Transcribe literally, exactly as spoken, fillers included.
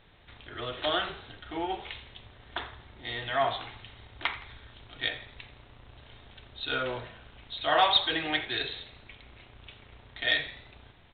They're really fun, they're cool, and they're awesome. Okay, so start off spinning like this. Okay,